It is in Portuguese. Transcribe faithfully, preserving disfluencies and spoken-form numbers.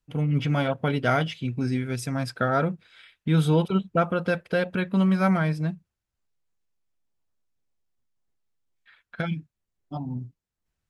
para um de maior qualidade, que inclusive vai ser mais caro, e os outros dá para até, até para economizar mais, né? Cara, tá bom.